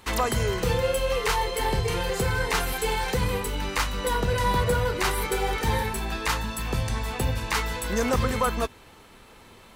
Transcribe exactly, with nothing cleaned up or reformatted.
твоей. Мне наплевать на